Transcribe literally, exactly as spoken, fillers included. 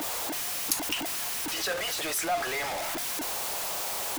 Tich abich jo Islam lemo.